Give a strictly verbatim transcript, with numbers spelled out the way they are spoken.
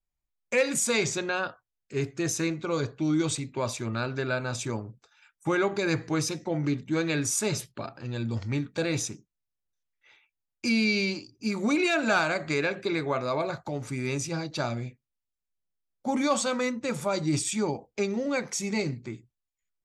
El CESNA, este Centro de Estudio Situacional de la Nación, fue lo que después se convirtió en el CESPA en el dos mil trece. Y, y William Lara, que era el que le guardaba las confidencias a Chávez, curiosamente falleció en un accidente